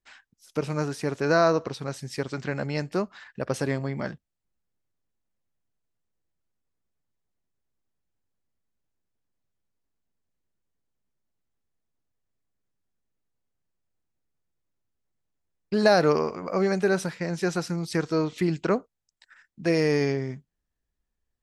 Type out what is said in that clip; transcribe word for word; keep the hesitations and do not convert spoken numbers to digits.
Personas de cierta edad o personas sin cierto entrenamiento la pasarían muy mal. Claro, obviamente las agencias hacen un cierto filtro de